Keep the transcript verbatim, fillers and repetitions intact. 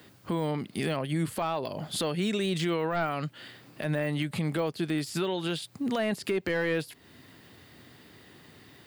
whom you know you follow. So he leads you around, and then you can go through these little just landscape areas.